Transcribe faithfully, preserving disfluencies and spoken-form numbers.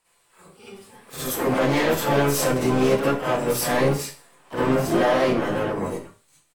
Sus compañeros fueron Santi Nieto, Carlos Sainz, Tomás Lara y Manolo Moreno.